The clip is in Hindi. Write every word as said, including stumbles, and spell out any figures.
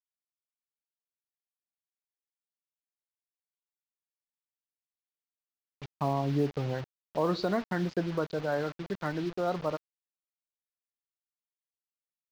हाँ ये तो है। और उससे ना ठंड से भी बचा जाएगा, क्योंकि ठंड भी तो यार बर्फ